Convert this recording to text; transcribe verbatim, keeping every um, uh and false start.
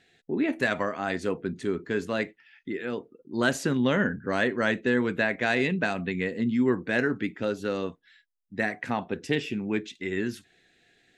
Well, we have to have our eyes open to it because, like, you know, lesson learned, right? Right there with that guy inbounding it. And you were better because of that competition, which is